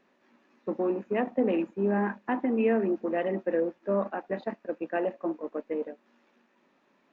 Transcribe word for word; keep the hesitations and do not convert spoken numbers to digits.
Su publicidad televisiva ha tendido a vincular el producto a playas tropicales con cocoteros.